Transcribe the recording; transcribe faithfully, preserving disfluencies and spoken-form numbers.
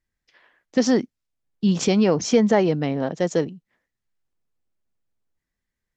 就是以前有，现在也没了，在这里。